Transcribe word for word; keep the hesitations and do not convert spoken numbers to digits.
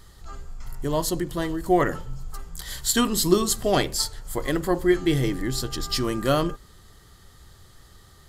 You'll also be playing recorder. Students lose points for inappropriate behaviors such as chewing gum,